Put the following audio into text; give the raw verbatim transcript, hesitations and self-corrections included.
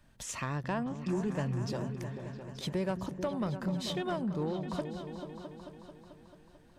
사 강 요르단전. 기대가 컸던 만큼 실망도 컸...